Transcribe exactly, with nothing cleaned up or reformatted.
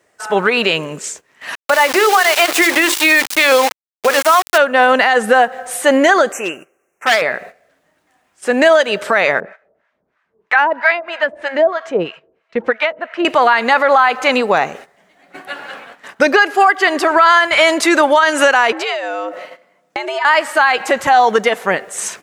gospel readings. But I do want to introduce you to what is also known as the senility prayer. Senility prayer. God grant me the senility to forget the people I never liked anyway. The good fortune to run into the ones that I do, and the eyesight to tell the difference.